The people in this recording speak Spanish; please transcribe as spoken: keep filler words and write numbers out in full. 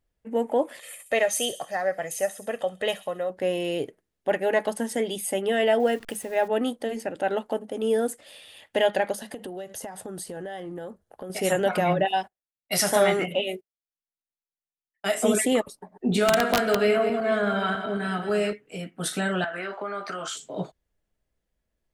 poco, pero sí, o sea, me parecía súper complejo, ¿no? Que, porque una cosa es el diseño de la web, que se vea bonito, insertar los contenidos, pero otra cosa es que tu web sea funcional, ¿no? Considerando que Exactamente, ahora son, exactamente. eh, Ah, sí, hombre, sí, o sea, yo ahora cuando veo una, una web, eh, pues claro, la veo con otros ojos.